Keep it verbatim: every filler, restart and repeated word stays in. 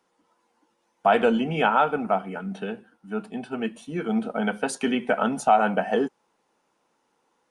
Bei der linearen Variante wird intermittierend eine festgelegte Anzahl an Behältern